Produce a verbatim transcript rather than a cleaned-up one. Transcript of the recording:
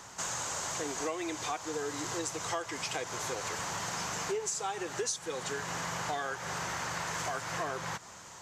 and growing in popularity is the cartridge type of filter. Inside of this filter are, are, are